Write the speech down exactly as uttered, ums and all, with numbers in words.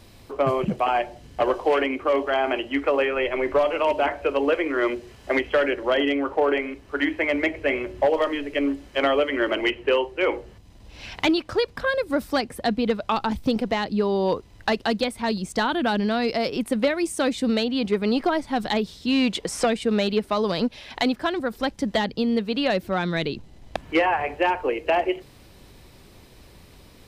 phone to buy a recording program and a ukulele, and we brought it all back to the living room, and we started writing, recording, producing, and mixing all of our music in, in our living room, and we still do. And your clip kind of reflects a bit of, I think, about your, I, I guess, how you started. I don't know. Uh, it's a very social media driven. You guys have a huge social media following, and you've kind of reflected that in the video for I'm Ready. Yeah, exactly. That is